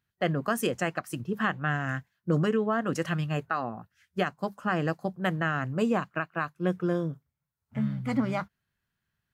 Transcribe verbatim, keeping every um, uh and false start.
แต่หนูก็เสียใจกับสิ่งที่ผ่านมาหนูไม่รู้ว่าหนูจะทำยังไงต่ออยากคบใครแล้วคบนานๆไม่อยากรักๆเลิกๆแต่หนูอยาก